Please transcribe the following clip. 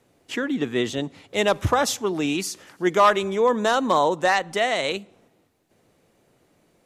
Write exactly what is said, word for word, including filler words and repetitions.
Security Division in a press release regarding your memo that day